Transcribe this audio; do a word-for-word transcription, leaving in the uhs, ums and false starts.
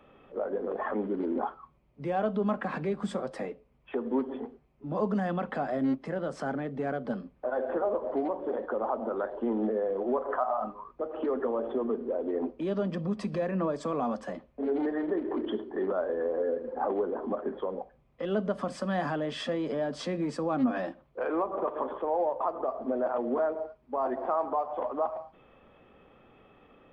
laakiin alxamdulillah diyaaraddu marka xagee ku socotay Djibouti ma ognahay marka in tirada saarneed diyaaradan tirada kuma sii karo hadda laakiin warka aan dadkii oo dhawaa soo badbaadeen iyadoo Djibouti gaarin way soo laabatay meelay ku jirtay baa hawada markii soo cilada farsamo ee haleeshay ee aad sheegayso waa noocee cilada farsamo hadda mala awaal baaritaan baa socda